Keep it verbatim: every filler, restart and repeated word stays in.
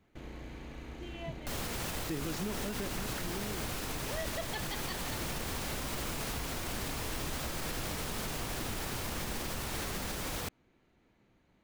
There was no other